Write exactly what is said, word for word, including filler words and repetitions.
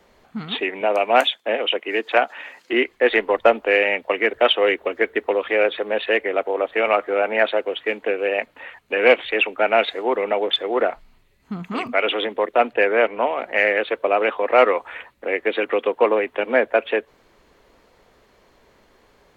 uh-huh. sin nada más, ¿eh? Osakidetza, y es importante en cualquier caso y cualquier tipología de S M S que la población o la ciudadanía sea consciente de, de ver si es un canal seguro, una web segura. Uh-huh. Y para eso es importante ver, ¿no? Eh, ese palabrejo raro, eh, que es el protocolo de Internet, H